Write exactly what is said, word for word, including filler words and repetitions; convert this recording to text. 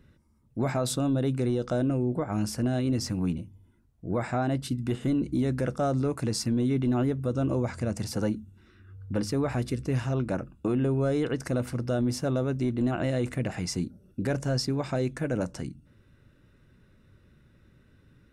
waxaa soo maray garyaqaano ugu caansanaa inaysan weyne waxaana jidbixin iyo garqaad loo kala sameeyay dhinacyo badan oo wax kala tirsaday balse waxaa jirtay hal gar oo la waayay cid kala furdaamisa labadii dhinac ee ay ka dhaxaysay gartaasi waxa ay ka dhalatay